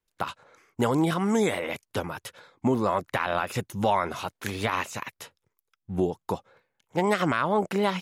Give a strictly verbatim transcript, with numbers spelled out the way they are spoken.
Ne on ihan mielettömät. Mulla on tällaiset vanhat räsät. Vuokko. Ja nämä on kyllä